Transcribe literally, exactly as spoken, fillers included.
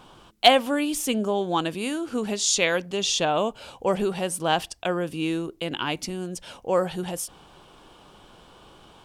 Every single one of you who has shared this show or who has left a review in iTunes or who has